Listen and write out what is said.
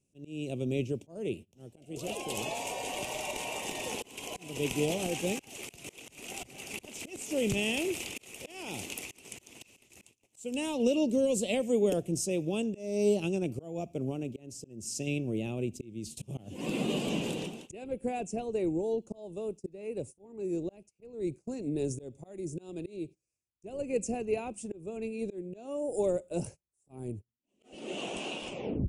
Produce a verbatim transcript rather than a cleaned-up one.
of a major party in our country's history. That's a big deal, I think. That's history, man. Yeah. So now little girls everywhere can say, one day I'm going to grow up and run against an insane reality T V star. Democrats held a roll call vote today to formally elect Hillary Clinton as their party's nominee. Delegates had the option of voting either no or, ugh, fine.